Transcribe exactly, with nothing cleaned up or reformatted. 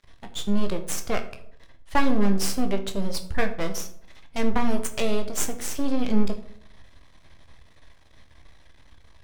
much needed stick, found one suited to his purpose, and by its aid succeeded in de-